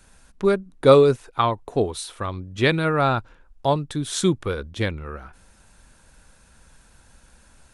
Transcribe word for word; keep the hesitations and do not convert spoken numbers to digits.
Upward goeth our course from genera onto supergenera.